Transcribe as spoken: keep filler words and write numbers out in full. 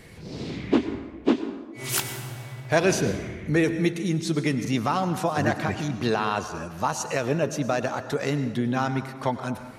Herr Risse, mit, mit Ihnen zu beginnen. Sie waren vor einer K I-Blase. Was erinnert Sie bei der aktuellen Dynamik konkret an?